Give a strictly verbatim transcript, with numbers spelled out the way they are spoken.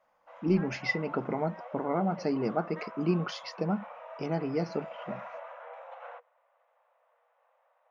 Linux izeneko programatzaile batek Linux sistema eragilea sortu zuen.